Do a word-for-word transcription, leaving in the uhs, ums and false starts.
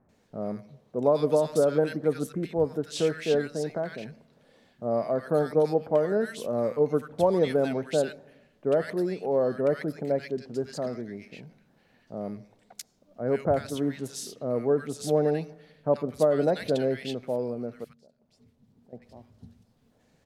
Um, the love is also evident because the people of this church share the same passion. Uh, our current global partners, uh, over twenty of them were sent directly or are directly connected to this congregation. Um, I hope Pastor Reed's this, uh, words this morning help inspire the next generation to follow in their footsteps. Thanks, Paul.